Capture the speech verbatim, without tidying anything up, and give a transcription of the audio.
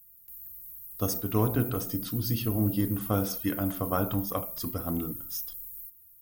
Das bedeutet, dass die Zusicherung jedenfalls wie ein Verwaltungsakt zu behandeln ist.